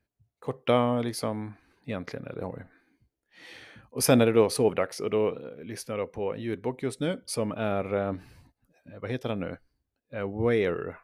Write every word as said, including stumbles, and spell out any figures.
korta liksom egentligen. Eller har vi. Och sen är det då sovdags och då eh, lyssnar jag då på en ljudbok just nu som är, eh, vad heter den nu? Aware.